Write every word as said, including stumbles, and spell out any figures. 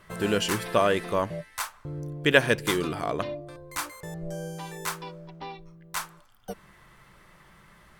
ylös yhtä aikaa. Pidä hetki ylhäällä.